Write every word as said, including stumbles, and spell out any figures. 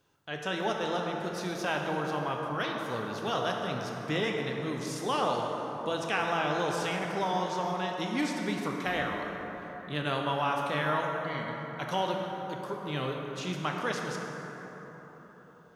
I tell you what, they let me put suicide doors on my parade float as well. That thing's big and it moves slow, but it's got like a little Santa Claus on it. It used to be for Carol. You know, my wife Carol. I called it, you know, she's my Christmas